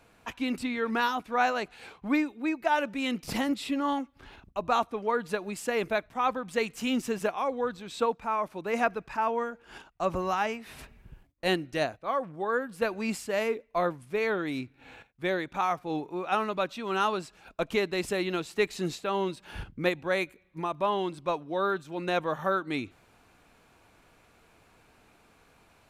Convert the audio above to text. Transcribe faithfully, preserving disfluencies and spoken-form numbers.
back into your mouth, right? Like we, we've got to be intentional about the words that we say. In fact, Proverbs eighteen says that our words are so powerful. They have the power of life and death. Our words that we say are very, very powerful. I don't know about you. When I was a kid, they say, you know, sticks and stones may break my bones, but words will never hurt me.